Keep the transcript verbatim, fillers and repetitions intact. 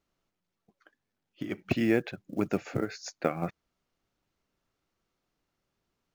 He appeared with the first stars.